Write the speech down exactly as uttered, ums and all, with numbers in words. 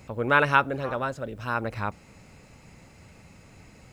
ขอบคุณมากนะครับเดินทางกลับบ้านสวัสดิภาพนะครับ